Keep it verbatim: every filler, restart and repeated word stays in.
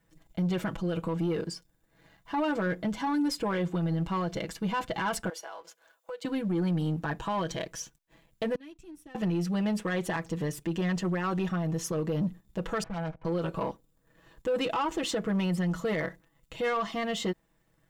and different political views. However, in telling the story of women in politics, we have to ask ourselves, what do we really mean by politics? In the nineteen seventies, women's rights activists began to rally behind the slogan, "The personal and political." Though the authorship remains unclear, Carol Hanish's